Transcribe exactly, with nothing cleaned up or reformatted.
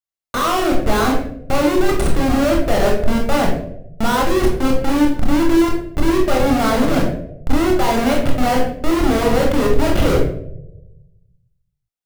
આ ઉપરાંત Hollywood studio તરફથી પણ મારી સ્કૂટની થ્રી ડી ત્રિપરિમાણીય થ્રી ડાયમેન્શનલ ફિલ્મો રજૂ થશે.